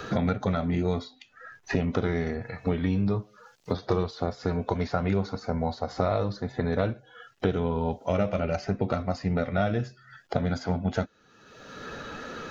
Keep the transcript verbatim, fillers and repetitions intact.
Comer con amigos siempre es muy lindo. Nosotros hacemos, con mis amigos hacemos asados en general, pero ahora para las épocas más invernales también hacemos mucha